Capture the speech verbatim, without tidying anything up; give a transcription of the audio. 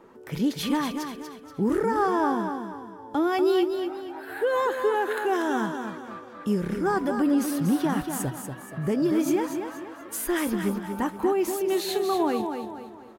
кричать «Ура!», а они «Ха-ха-ха!» И рада бы не смеяться. Да нельзя, царь был такой смешной.